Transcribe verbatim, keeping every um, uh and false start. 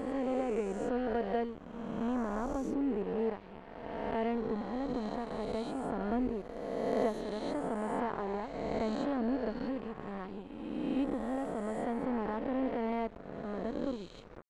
गैरसोयीबद्दल मी मनापासून दिलगीर आहे, कारण तुम्हाला तुमच्या खात्याशी संबंधित ज्या सुरक्षा समस्या आल्या त्यांची आम्ही दखल घेतली नाही. मी तुम्हाला समस्यांचे निराकरण करण्यात मदत करू इच्छितो.